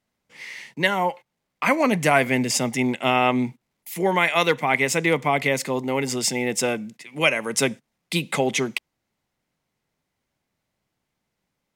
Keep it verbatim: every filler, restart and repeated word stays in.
Now, I want to dive into something um, for my other podcast. I do a podcast called No One Is Listening. It's a, whatever, it's a geek culture